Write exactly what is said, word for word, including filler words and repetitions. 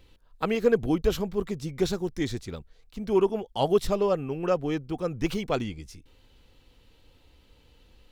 আমি এখানে বইটা সম্পর্কে জিজ্ঞাসা করতে এসেছিলাম, কিন্তু ওরকম অগোছালো আর নোংরা বইয়ের দোকান দেখেই পালিয়ে গেছি।